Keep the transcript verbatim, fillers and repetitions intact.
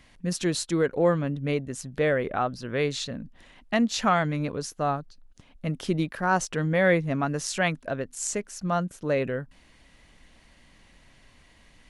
Mister Stuart Ormond made this very observation, and charming it was thought, and Kitty Craster married him on the strength of it six months later.